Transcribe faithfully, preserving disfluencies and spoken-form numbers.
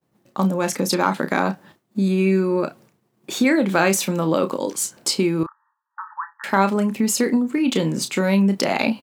on the west coast of Africa, you hear advice from the locals to avoid traveling through certain regions during the day.